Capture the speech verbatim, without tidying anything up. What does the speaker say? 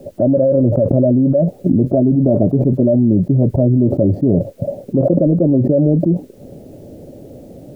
Kamera Lefapha la Leba le ka le dibaka tse fepelang metsi ho Phazi le Celsius le go tsameka metsi a motho